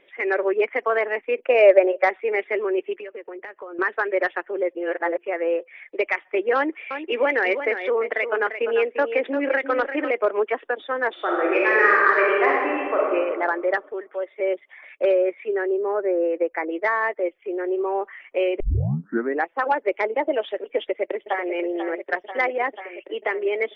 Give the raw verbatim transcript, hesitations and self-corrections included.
Se enorgullece poder decir que Benicàssim es el municipio que cuenta con más banderas azules de Ordalecia de, de Castellón. Y bueno, este bueno, es un este reconocimiento, un reconocimiento que es muy reconocible por muchas personas cuando llegan a Benicàssim, porque la bandera azul pues es eh, sinónimo de, de calidad, es sinónimo eh, de las aguas, de calidad de los servicios que se prestan en nuestras playas, y también es